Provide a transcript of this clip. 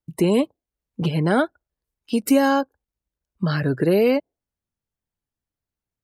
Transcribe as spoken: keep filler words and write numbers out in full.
कितें? घेना? कित्याक? म्हारग रे?